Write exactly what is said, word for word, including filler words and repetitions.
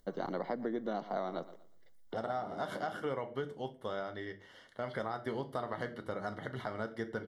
يعني بحب جدا الحيوانات. انا اخ اخري ربيت قطه يعني، فاهم؟ كان عندي قطه. انا بحب تر... انا بحب الحيوانات جدا